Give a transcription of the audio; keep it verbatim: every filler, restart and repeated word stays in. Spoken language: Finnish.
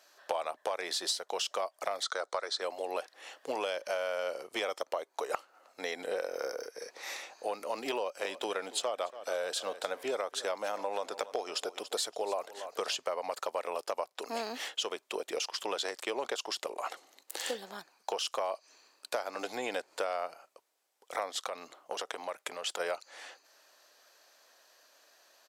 vieraana Pariisissa, koska Ranska ja Pariisi on mulle, mulle äh, vieraita paikkoja. Niin äh, on, on ilo, ei Tuure, nyt saada äh, sinut tänne vieraaksi, ja mehän ollaan tätä pohjustettu tässä, kun ollaan pörssipäivän matkan varrella tavattu, niin mm. sovittu, että joskus tulee se hetki, jolloin keskustellaan. Kyllä vaan. Koska tämähän on nyt niin, että Ranskan osakemarkkinoista ja